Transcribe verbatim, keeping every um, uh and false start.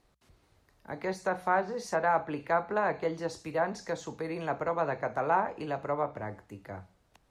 Aquesta fase serà aplicable a aquells aspirants que superin la prova de català i la prova pràctica.